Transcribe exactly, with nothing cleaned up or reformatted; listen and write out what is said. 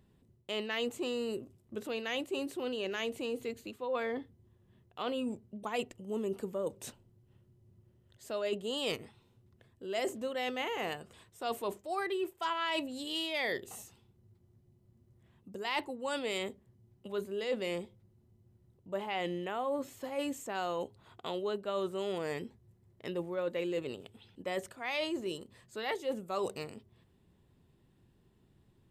in nineteen between nineteen twenty and nineteen sixty-four, only white women could vote. So again, let's do that math. So for forty-five years, black women was living but had no say-so on what goes on in the world they living in. That's crazy. So that's just voting.